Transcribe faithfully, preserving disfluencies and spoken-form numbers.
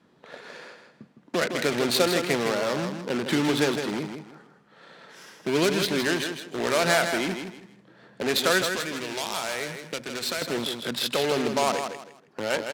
Right, because when Sunday came around and the tomb was empty, the religious leaders were not happy, and they started spreading the lie that the disciples had stolen the body, right?